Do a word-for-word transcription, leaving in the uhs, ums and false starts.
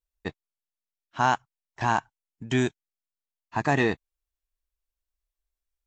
は、か、る、測る。